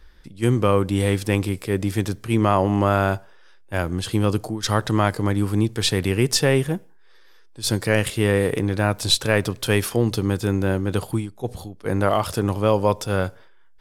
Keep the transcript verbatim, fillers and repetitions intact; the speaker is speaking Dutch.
Jumbo die heeft denk ik, die vindt het prima om uh, ja, misschien wel de koers hard te maken, maar die hoeven niet per se die ritzegen. Dus dan krijg je inderdaad een strijd op twee fronten met een, uh, met een goede kopgroep en daarachter nog wel wat, uh,